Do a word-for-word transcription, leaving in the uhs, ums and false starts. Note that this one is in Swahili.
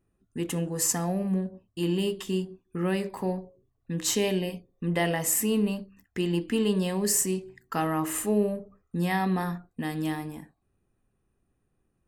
vitunguu saumu, iliki, roiko, mchele, mdalasini, pilipili nyeusi, karafuu, nyama na nyanya.